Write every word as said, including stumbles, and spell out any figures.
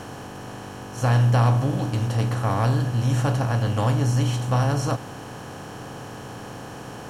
Sein Darboux-Integral lieferte eine neue Sichtweise